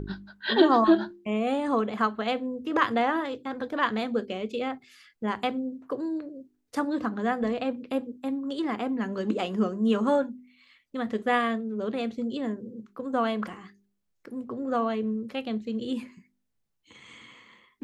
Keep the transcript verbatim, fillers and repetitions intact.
Đúng rồi. Thế hồi đại học của em, cái bạn đấy á, em cái bạn mà em vừa kể cho chị á, là em cũng trong cái khoảng thời gian đấy em em em nghĩ là em là người bị ảnh hưởng nhiều hơn, nhưng mà thực ra lớn này em suy nghĩ là cũng do em cả, cũng cũng do em cách em suy nghĩ.